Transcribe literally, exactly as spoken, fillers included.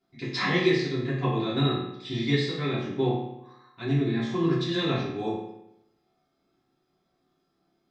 이렇게 잘게 쓰는 페퍼보다는 길게 썰어 가지고 아니면 그냥 손으로 찢어 가지고